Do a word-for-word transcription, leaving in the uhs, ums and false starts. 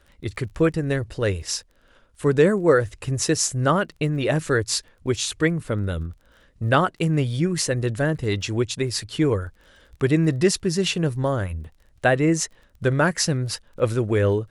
it could put in their place, for their worth consists not in the efforts which spring from them, not in the use and advantage which they secure, but in the disposition of mind, that is, the maxims of the will